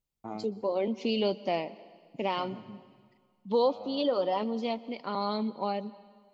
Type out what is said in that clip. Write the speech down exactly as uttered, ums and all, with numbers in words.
जो हाँ। Burn feel होता है, क्रैम्प, वो फील हो रहा है मुझे अपने आर्म और